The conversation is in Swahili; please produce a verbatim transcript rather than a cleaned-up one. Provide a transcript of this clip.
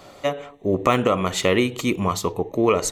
upande wa mashariki mwa soko kuu la